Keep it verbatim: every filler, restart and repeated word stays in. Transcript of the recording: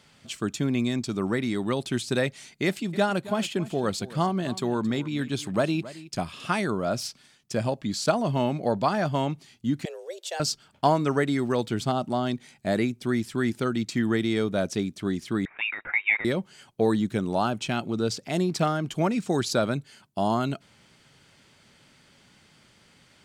For tuning in to the Radio Realtors today. If you've got a question for us, a comment, or maybe you're just ready to hire us to help you sell a home or buy a home, you can reach us on the Radio Realtors hotline at eight three three, three two, radio. That's eight three three, radio. Or you can live chat with us anytime, twenty-four seven on